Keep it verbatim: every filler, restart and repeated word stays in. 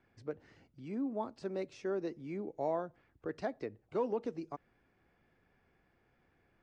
But you want to make sure that you are protected. Go look at the